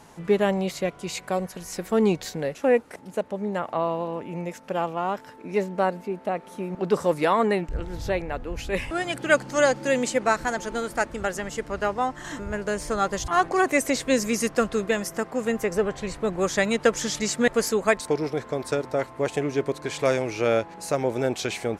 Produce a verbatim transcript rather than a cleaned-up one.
Biera niż jakiś koncert symfoniczny. Człowiek zapomina o innych sprawach, jest bardziej taki uduchowiony, lżej na duszy. Były niektóre utwory, które mi się Bacha, na przykład ostatni bardzo mi się podobał, Mendelssohna też. A akurat jesteśmy z wizytą tu w Białymstoku, więc jak zobaczyliśmy ogłoszenie, to przyszliśmy posłuchać. Po różnych koncertach właśnie ludzie podkreślają, że samo wnętrze świąt